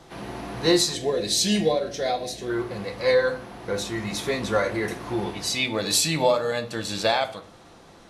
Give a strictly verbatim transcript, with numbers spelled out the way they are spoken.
This is where the seawater travels through and the air goes through these fins right here to cool. You see where the seawater enters is after